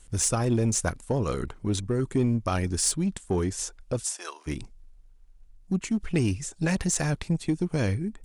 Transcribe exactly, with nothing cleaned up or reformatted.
The silence that followed was broken by the sweet voice of Sylvie. "Would you please let us out into the road?"